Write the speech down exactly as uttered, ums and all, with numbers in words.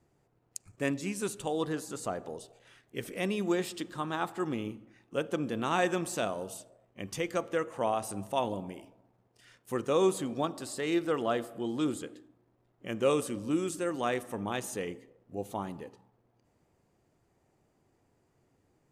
Then Jesus told his disciples, "If any wish to come after me, let them deny themselves and take up their cross and follow me. For those who want to save their life will lose it, and those who lose their life for my sake will find it."